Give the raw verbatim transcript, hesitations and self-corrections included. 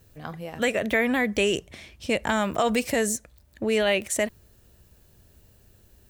No, yeah. Like during our date, he, um, oh, because we like said